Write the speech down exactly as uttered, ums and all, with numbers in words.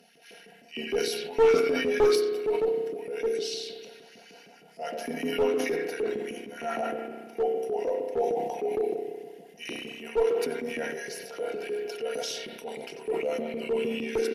Y después de esto, pues, ha tenido que terminar poco a poco. Y yo tenía que estar detrás y controlando y